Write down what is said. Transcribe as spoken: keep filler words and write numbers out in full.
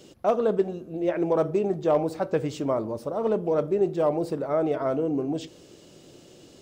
اغلب يعني مربين الجاموس حتى في شمال مصر، اغلب مربين الجاموس الان يعانون من مشكله